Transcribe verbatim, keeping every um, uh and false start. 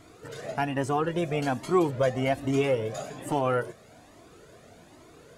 and it has already been approved by the F D A for